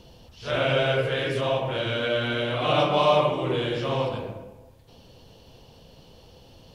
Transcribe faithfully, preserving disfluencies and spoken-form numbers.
Chef exemplaire, à moi vous légendaire.